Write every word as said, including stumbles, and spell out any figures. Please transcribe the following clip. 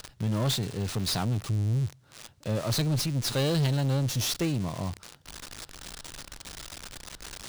men også øh, for den samlede kommune. Øh, og så kan man sige, at den tredje handler noget om systemer, og